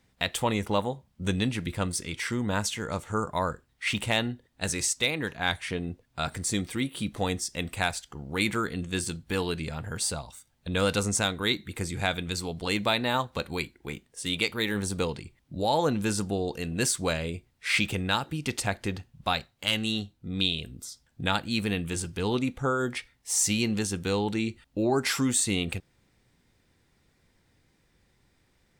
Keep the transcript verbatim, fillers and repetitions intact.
At twentieth level, the ninja becomes a true master of her art. She can, as a standard action, uh, consume three key points and cast Greater Invisibility on herself. I know that doesn't sound great because you have Invisible Blade by now, but wait, wait. So you get Greater Invisibility. While invisible in this way, she cannot be detected by any means. Not even Invisibility Purge, See Invisibility, or True Seeing can